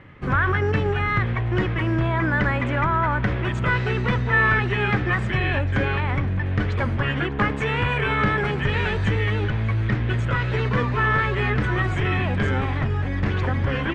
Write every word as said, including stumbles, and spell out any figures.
Мама меня непременно найдет, ведь так не бывает на свете, чтоб были потеряны дети, ведь так не бывает на свете, чтоб были